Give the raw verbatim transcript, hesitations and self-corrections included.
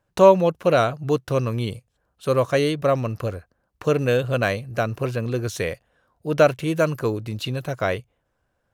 ध' मठफोरा बौद्ध नङि (जरखायै ब्राह्मणफोर) फोरनो होनाय दानफोरजों लोगोसे उदारथि दानखौ दिन्थिनो थाखाय